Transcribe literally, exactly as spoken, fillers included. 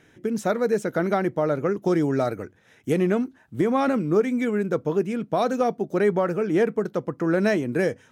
பின் சர்வதேச கண்காணிப்பாளர்கள் கோரியுள்ளார்கள். எனினும் விமானம் நொறுங்கி விழுந்த பகுதியில் பாதுகாப்பு குறைபாடுகள் ஏற்படுத்தப்பட்டுள்ளன என்று